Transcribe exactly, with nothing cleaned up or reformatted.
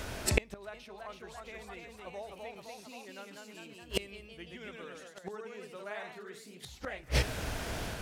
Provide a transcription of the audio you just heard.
intellectual understanding of all things seen and unseen in the universe, worthy is the Lamb to receive strength